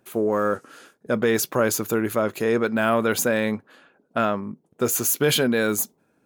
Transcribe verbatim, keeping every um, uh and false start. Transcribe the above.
for a base price of thirty-five K. But now they're saying um, the suspicion is